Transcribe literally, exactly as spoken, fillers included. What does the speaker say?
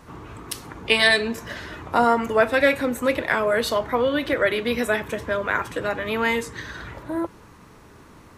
And um, the Wi-Fi guy comes in like an hour, so I'll probably get ready because I have to film after that anyways. Um,